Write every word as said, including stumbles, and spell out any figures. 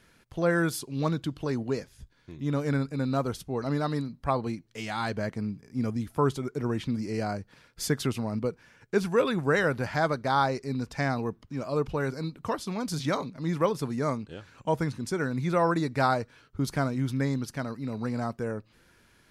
players wanted to play with, hmm. you know, in a, in another sport. I mean, I mean, probably A I back in, you know, the first iteration of the A I Sixers run, but it's really rare to have a guy in the town where, you know, other players, and Carson Wentz is young. I mean, he's relatively young, yeah. all things considered, and he's already a guy who's kind of, whose name is kind of, you know, ringing out there.